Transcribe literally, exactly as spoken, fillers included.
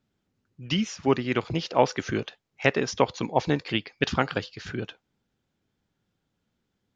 Dies wurde jedoch nicht ausgeführt, hätte es doch zum offenen Krieg mit Frankreich geführt.